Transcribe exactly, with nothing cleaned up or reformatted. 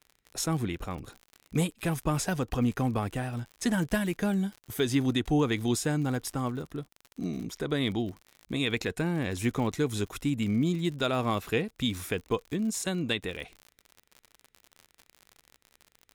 sans vous les prendre. Mais quand vous pensez à votre premier compte bancaire, tu sais, dans le temps à l'école, là, vous faisiez vos dépôts avec vos scènes dans la petite enveloppe. Là. Hum, c'était bien beau. Mais avec le temps, ce vieux compte-là vous a coûté des milliers de dollars en frais, puis vous ne faites pas une scène d'intérêt.